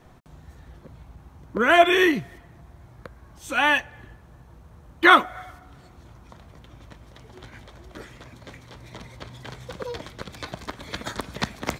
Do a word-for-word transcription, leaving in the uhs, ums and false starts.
Ready, set, go!